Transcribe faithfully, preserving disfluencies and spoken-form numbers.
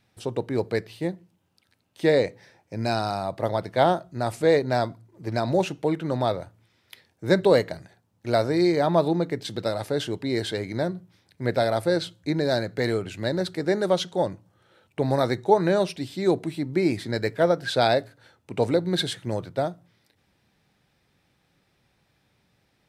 αυτό το οποίο πέτυχε και να πραγματικά να, φε, να δυναμώσει πολύ την ομάδα. Δεν το έκανε. Δηλαδή, άμα δούμε και τις μεταγραφές οι οποίες έγιναν, οι μεταγραφές είναι περιορισμένες και δεν είναι βασικών. Το μοναδικό νέο στοιχείο που έχει μπει στην εντεκάδα της ΑΕΚ, που το βλέπουμε σε συχνότητα,